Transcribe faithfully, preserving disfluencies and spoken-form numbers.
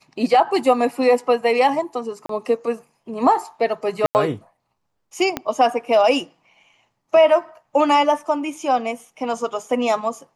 Y ya, pues yo me fui después de viaje, entonces como que pues ni más, pero pues yo... Ahí. Sí, o sea, se quedó ahí. Pero una de las condiciones que nosotros teníamos